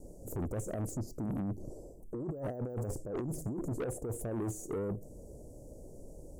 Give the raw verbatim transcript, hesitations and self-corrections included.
fängt das an zu stinken. Oder aber, was bei uns wirklich oft der Fall ist, äh,